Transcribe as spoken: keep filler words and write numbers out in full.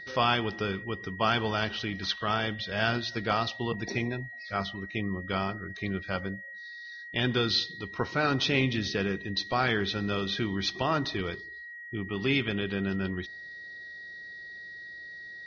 what the what the Bible actually describes as the gospel of the kingdom, gospel of the kingdom of God or the kingdom of heaven, and does the profound changes that it inspires in those who respond to it, who believe in it, and, and then